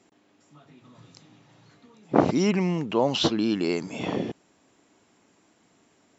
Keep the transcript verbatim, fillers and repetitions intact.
фильм дом с лилиями